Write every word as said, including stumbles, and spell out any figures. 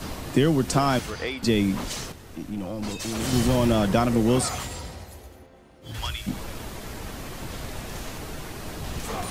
there were times where A J, you know, on, was on uh, Donovan Wilson.